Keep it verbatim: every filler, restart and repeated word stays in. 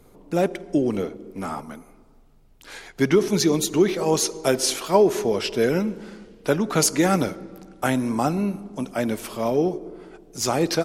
bleibt ohne Namen. Wir dürfen sie uns durchaus als Frau vorstellen, da Lukas gerne einen Mann und eine Frau Seite